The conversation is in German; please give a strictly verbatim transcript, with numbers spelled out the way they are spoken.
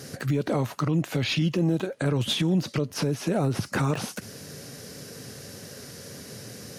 wird aufgrund verschiedener Erosionsprozesse als Karst